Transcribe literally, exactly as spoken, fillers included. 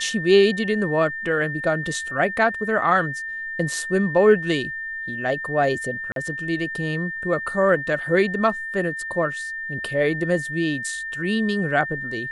She waded in the water and began to strike out with her arms and swim boldly. He likewise, and presently they came to a current that hurried them off in its course and carried them as weeds, streaming rapidly.